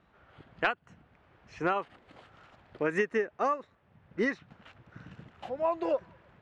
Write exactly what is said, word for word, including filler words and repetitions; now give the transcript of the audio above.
Yat. Şınav. Vaziyeti al. Bir. Komando.